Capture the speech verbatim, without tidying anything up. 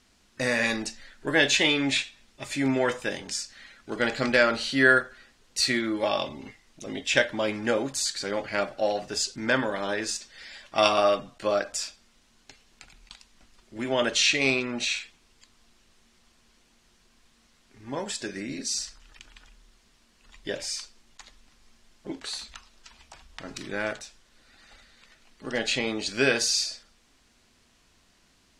And we're going to change a few more things. We're going to come down here to, um, let me check my notes because I don't have all of this memorized, uh, but we want to change most of these. Yes. Oops. Undo that. We're going to change this